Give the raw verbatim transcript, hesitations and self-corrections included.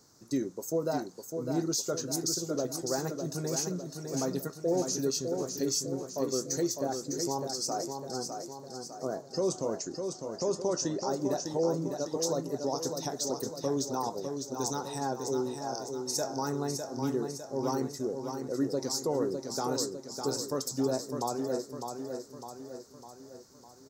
do. Before that, do. Before that, was structured specifically by Quranic intonation and by different oral traditions that were traced back to Islamic society. All right, prose poetry. Prose poetry, prose poetry that is that poem that looks like a block of text, like a prose novel, that does not have a set line length, meter, or rhyme to it. It reads like a story. Adonis does his first to do that in modern.